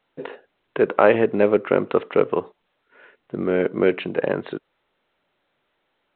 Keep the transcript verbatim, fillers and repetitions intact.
that I had never dreamt of travel, the mer- merchant answered.